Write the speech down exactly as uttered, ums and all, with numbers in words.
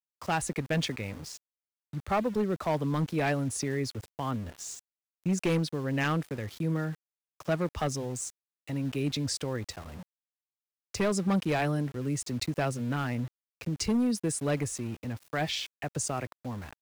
classic adventure games. You probably recall the Monkey Island series with fondness. These games were renowned for their humor, clever puzzles, and engaging storytelling. Tales of Monkey Island, released in two thousand nine, continues this legacy in a fresh, episodic format.